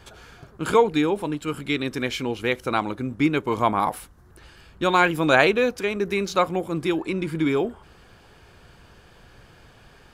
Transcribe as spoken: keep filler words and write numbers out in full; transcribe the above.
Een groot deel van die teruggekeerde internationals werkte namelijk een binnenprogramma af. Jan-Arie van der Heijden trainde dinsdag nog een deel individueel.